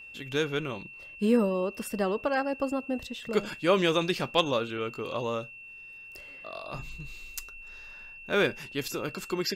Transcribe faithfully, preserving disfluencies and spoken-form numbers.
Kde je Venom? Jo, to se dalo právě poznat, mi přišlo. Jako, jo, měl tam ty chapadla, že jo, jako, ale... A... Nevím, je v tom, jako v komiksech